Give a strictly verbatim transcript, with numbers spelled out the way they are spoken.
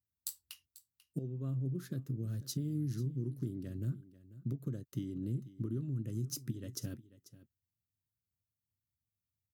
Obubaho bushatu bwa kyenju burukwingana bukuratiine buri omunda y'ekipiira kya